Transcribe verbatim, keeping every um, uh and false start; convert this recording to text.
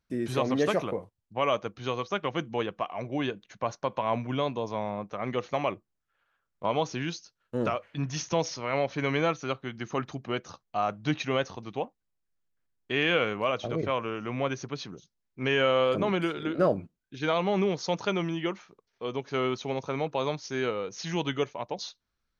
C'est c'est en Plusieurs miniature, obstacles. quoi. Voilà, t'as plusieurs obstacles. En fait, bon, il y a pas, en gros, y a- tu passes pas par un moulin dans un terrain de golf normal. Vraiment, c'est juste, Hmm. t'as une distance vraiment phénoménale. C'est-à-dire que des fois, le trou peut être à deux kilomètres de toi. Et euh, voilà, tu Ah dois oui. faire le, le moins d'essais possible. Mais euh, Ah, non, mais mais le, c'est le, énorme. généralement, nous, on s'entraîne au mini-golf. Euh, donc, euh, sur mon entraînement, par exemple, c'est euh, six jours de golf intense.